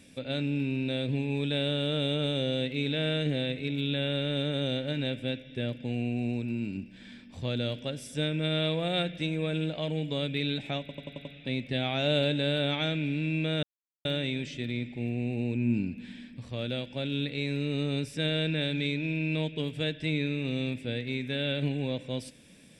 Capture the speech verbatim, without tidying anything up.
وأنه لا إله إلا أنا فاتقون خلق السماوات والأرض بالحق تعالى عما يشركون خلق الإنسان من نطفة فإذا هو خصيم